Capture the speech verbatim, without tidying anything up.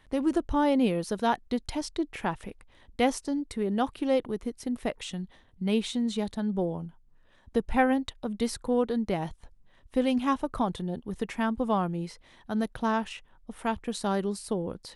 They were the pioneers of that detested traffic, destined to inoculate with its infection nations yet unborn, the parent of discord and death, filling half a continent with the tramp of armies and the clash of fratricidal swords.